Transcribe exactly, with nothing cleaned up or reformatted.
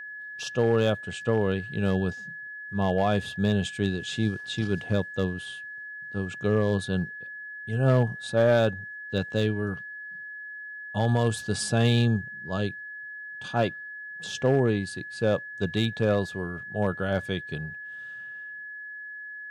story after story, you know, with my wife's ministry that she she would help those those girls, and you know, sad that they were almost the same like type stories, except the details were more graphic, and